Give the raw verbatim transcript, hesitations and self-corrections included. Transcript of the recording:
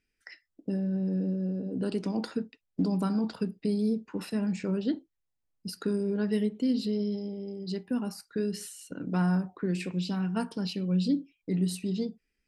euh, d'aller dans, autre- dans un autre pays pour faire une chirurgie. Parce que la vérité, j'ai, j'ai peur à ce que, ça- bah, que le chirurgien rate la chirurgie et le suivi.